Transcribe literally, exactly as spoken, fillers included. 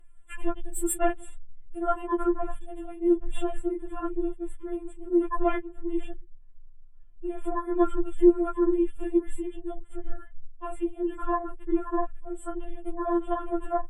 As he in the car at three o'clock on Sunday in the Royal John Hotel.